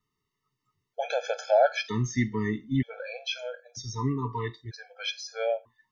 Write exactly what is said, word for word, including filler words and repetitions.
Unter Vertrag stand sie bei Evil Angel in Zusammenarbeit mit dem Regisseur